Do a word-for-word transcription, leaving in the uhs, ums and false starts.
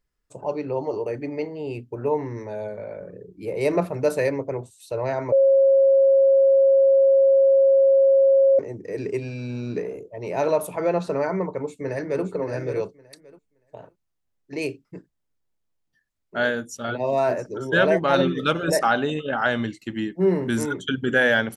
صحابي اللي هم القريبين مني كلهم آه، يا يا اما في هندسه يا اما كانوا في ثانويه عامه. ال ال ال- يعني اغلب صحابي وانا في ثانويه عامه ما كانوش من علم علوم، كانوا من علم رياضه. ف- ليه؟ ايوه اللي ساعات. هو بس هي ولا بيبقى عالم المدرس لا. عليه عامل كبير، امم بالذات امم في البدايه يعني.